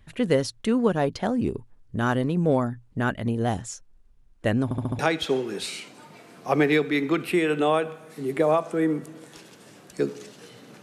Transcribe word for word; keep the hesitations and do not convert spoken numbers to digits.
After this, do what I tell you, not any more, not any less. Then the whole... He hates all this. I mean, he'll be in good cheer tonight, and you go up to him, he'll